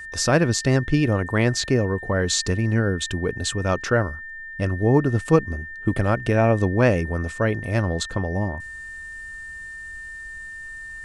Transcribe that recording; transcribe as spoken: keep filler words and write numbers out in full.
The sight of a stampede on a grand scale requires steady nerves to witness without tremor, and woe to the footman who cannot get out of the way when the frightened animals come along.